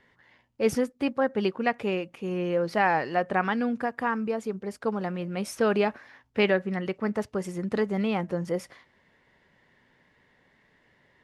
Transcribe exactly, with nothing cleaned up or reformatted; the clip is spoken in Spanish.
Ese tipo de película que, que, o sea, la trama nunca cambia, siempre es como la misma historia, pero al final de cuentas, pues es entretenida. Entonces,